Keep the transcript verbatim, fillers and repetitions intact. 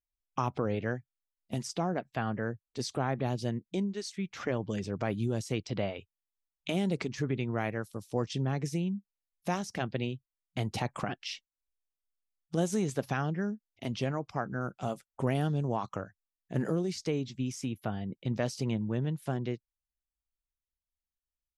operator, and startup founder described as an industry trailblazer by U S A Today, and a contributing writer for Fortune Magazine, Fast Company, and TechCrunch. Leslie is the founder and general partner of Graham and Walker, an early-stage V C fund investing in women-funded